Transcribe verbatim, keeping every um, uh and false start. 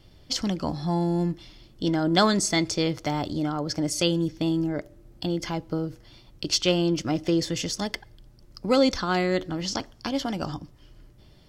I just want to go home, you know, no incentive that, you know, I was going to say anything or any type of exchange. My face was just like really tired, and I was just like, I just want to go home.